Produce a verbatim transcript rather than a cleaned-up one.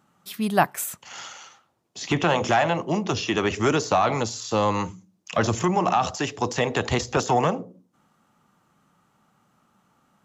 wie Lachs? Es gibt einen kleinen Unterschied, aber ich würde sagen, dass ähm, also fünfundachtzig Prozent der Testpersonen